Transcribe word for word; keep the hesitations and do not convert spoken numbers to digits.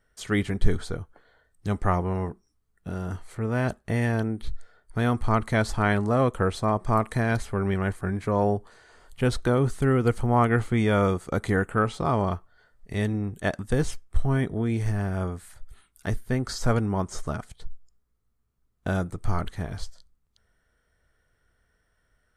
it's region two, so no problem uh, for that. And my own podcast, High and Low, a Kurosawa podcast, where me and my friend Joel just go through the filmography of Akira Kurosawa. And at this point, we have, I think, seven months left of the podcast.